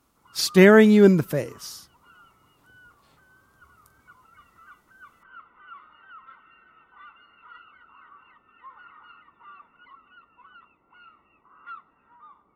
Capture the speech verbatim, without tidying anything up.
staring you in the face.